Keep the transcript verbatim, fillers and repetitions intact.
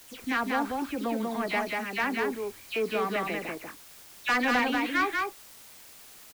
نواهی که به اون عادت کردن رو ادامه بدن. بنابراین هست